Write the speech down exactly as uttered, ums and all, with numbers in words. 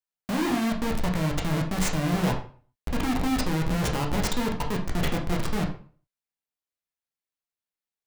We are now talking to Miss Maria. You can point to Miss Office to a quick control between.